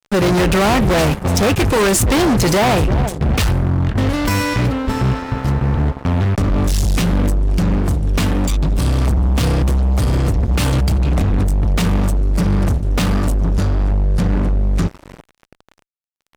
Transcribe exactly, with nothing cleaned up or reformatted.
Put in your driveway. Take it for a spin today.